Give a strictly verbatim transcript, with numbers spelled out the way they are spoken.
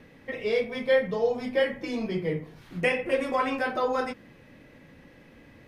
एक विकेट, दो विकेट, तीन विकेट, डेथ पे भी बॉलिंग करता हुआ